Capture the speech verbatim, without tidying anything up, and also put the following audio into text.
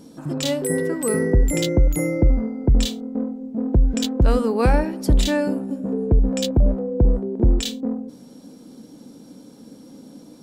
the dip, the woo. Though the words are true.